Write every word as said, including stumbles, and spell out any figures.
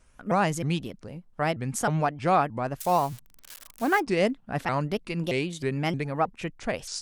rise immediately, for I had been somewhat jarred by the fall. When I did, I found Dick engaged in mending a ruptured trace.